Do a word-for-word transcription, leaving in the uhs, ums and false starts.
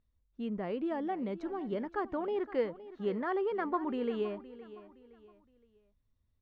இந்த ஐடியா எல்லாம் நிஜமா எனக்கா தோணி இருக்கு. என்னாலயே நம்ப முடியலையே.